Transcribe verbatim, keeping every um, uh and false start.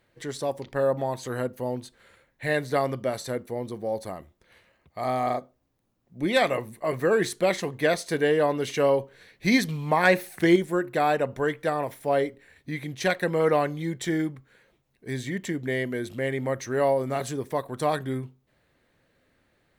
Get yourself a pair of Monster headphones. Hands down the best headphones of all time. Uh, we had a, a very special guest today on the show. He's my favorite guy to break down a fight. You can check him out on YouTube. His YouTube name is Manny Montreal, and that's who the fuck we're talking to.